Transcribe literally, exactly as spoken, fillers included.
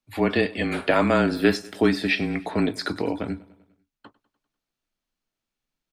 wurde im damals westpreußischen Konitz geboren.